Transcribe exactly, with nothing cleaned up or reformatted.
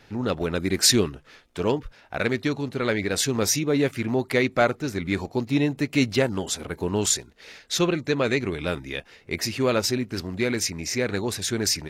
en una buena dirección. Trump arremetió contra la migración masiva y afirmó que hay partes del viejo continente que ya no se reconocen. Sobre el tema de Groenlandia, exigió a las élites mundiales iniciar negociaciones